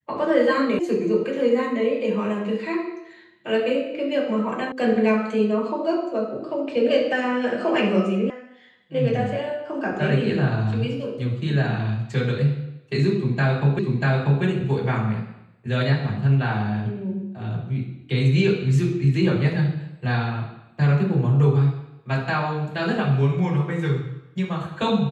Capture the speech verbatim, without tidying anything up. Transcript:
Họ có thời gian để sử dụng cái thời gian đấy để họ làm việc khác. Hoặc là cái cái việc mà họ đang cần gặp thì nó không gấp và cũng không khiến người ta không ảnh hưởng gì đến nhau, nên người ta Ừm, sẽ không cảm tao thấy lại nghĩ thì là ví dụ nhiều khi là chờ đợi ấy, sẽ giúp chúng ta không quyết chúng ta không quyết định vội vàng mày ạ. Giờ nhá, bản thân là ừm, ờ, vị- cái ví dụ ví dụ thì dễ hiểu nhất thôi là tao đã thích một món đồ ha, và tao tao rất là muốn mua nó bây giờ, nhưng mà không